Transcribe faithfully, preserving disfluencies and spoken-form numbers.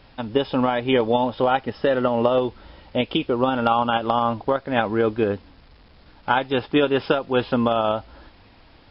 This one right here won't, so I can set it on low and keep it running all night long, working out real good. I just fill this up with some uh,